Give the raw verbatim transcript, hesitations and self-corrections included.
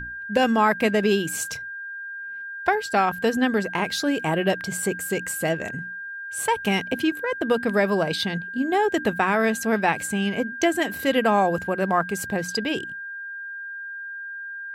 The mark of the beast. First off, those numbers actually added up to six six seven. Second, if you've read the book of Revelation, you know that the virus or vaccine, it doesn't fit at all with what a mark is supposed to be.